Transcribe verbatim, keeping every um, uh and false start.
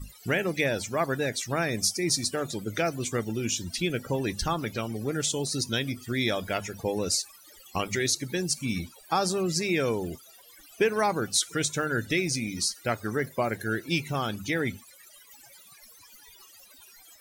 Randall Gaz, Robert X, Ryan, Stacy Startzel, The Godless Revolution, Tina Coley, Tom McDonald, Winter Solstice ninety-three, Algatracolis, Andre Skabinski, Azozio, Ben Roberts, Chris Turner, Daisies, Doctor Rick Boddicker, Econ, Gary